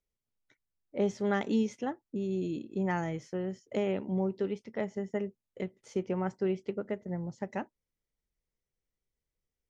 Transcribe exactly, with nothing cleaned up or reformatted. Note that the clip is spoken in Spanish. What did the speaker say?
Es una isla y, y nada, eso es eh, muy turística. Ese es el, el sitio más turístico que tenemos acá.